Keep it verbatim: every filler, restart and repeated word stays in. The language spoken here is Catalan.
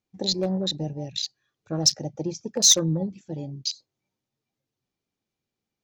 altres llengües berbers, però les característiques són molt diferents.